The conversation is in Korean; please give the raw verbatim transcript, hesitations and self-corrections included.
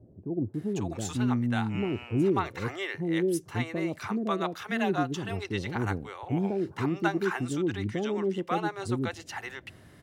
조금 수상합니다. 조금 수상합니다. 음, 사망 당일 앱스타인의 감방 앞 카메라가 촬영이 되지가 않았고요. 담당 간수들의 규정을 위반하면서까지 자리를 비...